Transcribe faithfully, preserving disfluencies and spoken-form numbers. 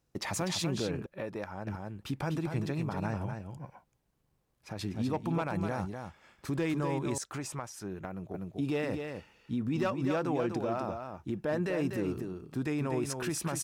자선 싱글에 대한 비판들이 굉장히 많아요. 많아요. 사실, 사실 이것뿐만, 이것뿐만 아니라, 아니라 Do They Know It's Christmas라는 곡, 곡. 이게 이 We Are The World가 이 밴드 에이드 Do They Know It's Christmas